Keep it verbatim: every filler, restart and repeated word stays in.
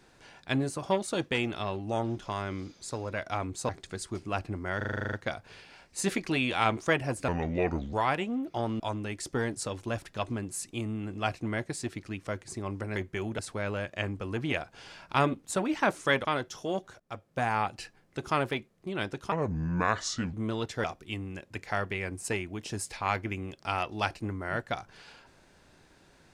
And there's also been a long time solid um, activist with Latin America. Specifically, um, Fred has done a lot of writing on, on the experience of left governments in Latin America, specifically focusing on Venezuela and Bolivia. Um, so we have Fred kind of talk about the kind of, you know, the kind of massive military up in the Caribbean Sea, which is targeting uh, Latin America.